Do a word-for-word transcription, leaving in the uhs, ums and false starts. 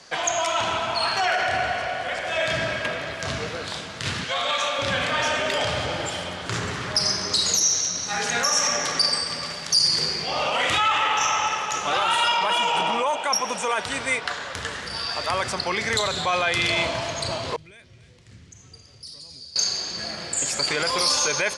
Υπάρχει μπλοκ από τον Τζολακίδη. Αλλάξαν πολύ γρήγορα την μπάλα οι... Έχει σταθεί ελεύθερος σε δεύτερο.